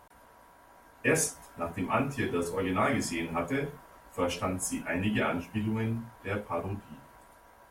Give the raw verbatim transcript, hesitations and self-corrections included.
Erst nachdem Antje das Original gesehen hatte, verstand sie einige Anspielungen der Parodie.